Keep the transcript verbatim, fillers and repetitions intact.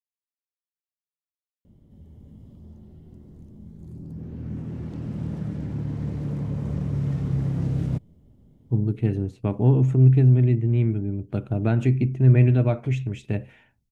Fındık ezmesi. Bak o fındık ezmeliği deneyeyim bir gün mutlaka. Ben çünkü gittiğimde menüde bakmıştım işte.